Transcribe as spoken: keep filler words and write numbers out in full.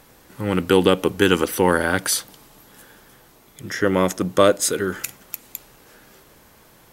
I want to build up a bit of a thorax. You can trim off the butts that are